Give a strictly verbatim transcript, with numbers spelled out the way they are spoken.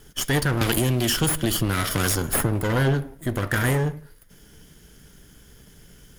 Später variieren die schriftlichen Nachweise von Boyle über Geil